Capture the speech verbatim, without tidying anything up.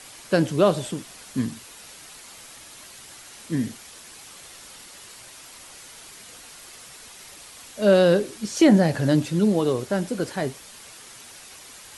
但主要是素。嗯嗯。呃，现在可能全中国都有，但这个菜